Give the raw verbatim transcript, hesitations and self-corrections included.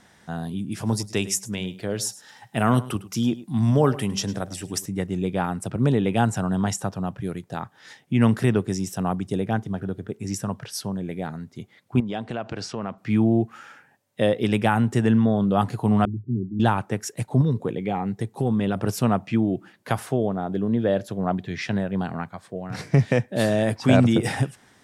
uh, i, i famosi tastemakers, erano tutti molto incentrati su questa idea di eleganza. Per me l'eleganza non è mai stata una priorità. Io non credo che esistano abiti eleganti, ma credo che esistano persone eleganti. Quindi anche la persona più eh, elegante del mondo, anche con un abito di latex, è comunque elegante, come la persona più cafona dell'universo con un abito di Chanel rimane una cafona. eh, quindi certo.